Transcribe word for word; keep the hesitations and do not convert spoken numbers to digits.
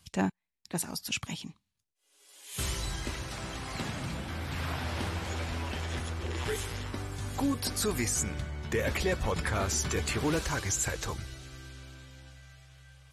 das auszusprechen. Gut zu wissen, der Erklärpodcast der Tiroler Tageszeitung.